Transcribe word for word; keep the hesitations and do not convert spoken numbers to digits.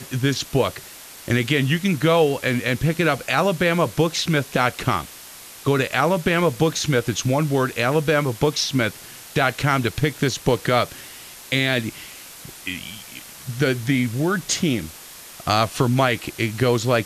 this book. And again, you can go and, and pick it up, alabama booksmith dot com. Go to Alabama Booksmith, it's one word, alabama booksmith dot com to pick this book up. And the the word team uh, for Mike, it goes like